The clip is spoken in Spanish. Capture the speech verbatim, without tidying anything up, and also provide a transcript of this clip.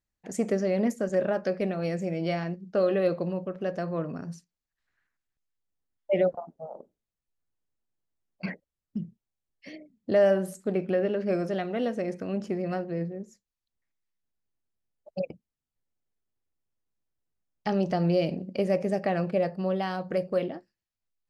Si te soy honesta, hace rato que no voy a cine, ya todo lo veo como por plataformas. Pero las películas de los Juegos del Hambre las he visto muchísimas veces. Eh, A mí también, esa que sacaron que era como la precuela.